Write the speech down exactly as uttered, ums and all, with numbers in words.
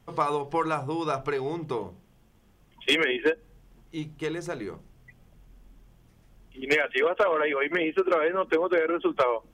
Por las dudas, pregunto. Sí, me dice. ¿Y qué le salió? Y negativo hasta ahora, y hoy me hice otra vez, no tengo todavía el resultado.